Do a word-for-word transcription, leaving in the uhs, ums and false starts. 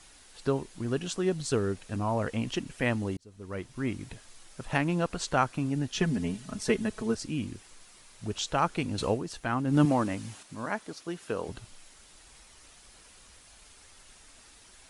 still religiously observed in all our ancient families of the right breed, of hanging up a stocking in the chimney on Saint Nicholas Eve, which stocking is always found in the morning, miraculously filled.